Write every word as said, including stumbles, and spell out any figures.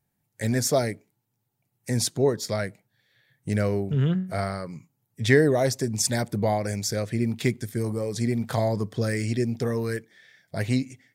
And it's like in sports, like, you know, mm-hmm. um, Jerry Rice didn't snap the ball to himself. He didn't kick the field goals. He didn't call the play. He didn't throw it. Like he